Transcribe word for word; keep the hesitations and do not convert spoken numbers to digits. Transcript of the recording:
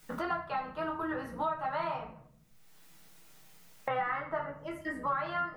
قلت لك يعني كيلو كل اسبوع. تمام، يعني انت بتقيس اسبوعيا